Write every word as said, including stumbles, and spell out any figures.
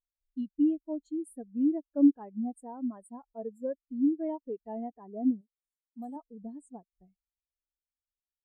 E P F ओची सगळी रक्कम काढण्याचा माझा अर्ज तीन वेळा फेटाळण्यात आल्याने मला उदास वाटतंय.